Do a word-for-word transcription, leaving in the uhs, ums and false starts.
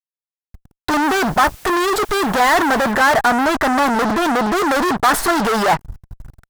तुंदे बदतमीज ते गैर मददगार अमले कन्नै मिलदे मिलदे मेरी बस होई गई है।